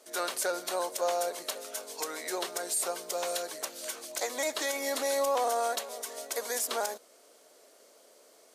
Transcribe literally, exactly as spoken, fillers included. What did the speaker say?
Don't tell nobody, hurry up my somebody. Anything you may want, if it's mine.